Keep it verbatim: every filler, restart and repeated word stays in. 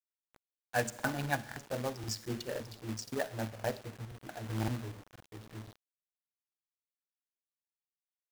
Als Anhänger Pestalozzis führte er sich den Stil einer breit gefächerten Allgemeinbildung verpflichtet.